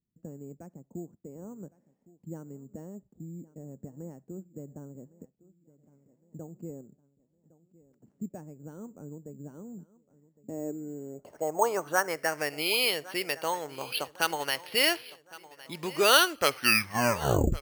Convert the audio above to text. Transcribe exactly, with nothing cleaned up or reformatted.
c'est un impact à court terme, puis en même temps qui euh, permet à tous d'être dans le respect. Donc, euh, si par exemple, un autre exemple, euh, qui serait moins urgent d'intervenir, tu sais, mettons, bon, je reprends mon Mathis, il bougonne parce qu'il veut.